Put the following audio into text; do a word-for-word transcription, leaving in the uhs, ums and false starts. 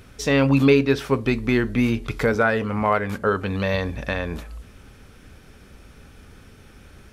Saying we made this for Big Beard B because I am a modern urban man and